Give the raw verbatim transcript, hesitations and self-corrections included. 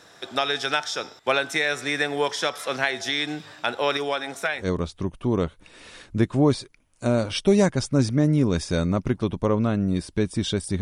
Knowledge and action. Volunteers leading workshops on hygiene and early warning signs. Євроструктурах. Дик вось, що якісно змінилося, наприклад, у порівнянні з п'ять-шість